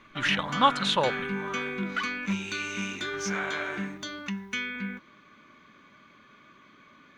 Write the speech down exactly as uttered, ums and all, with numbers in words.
You shall not assault me.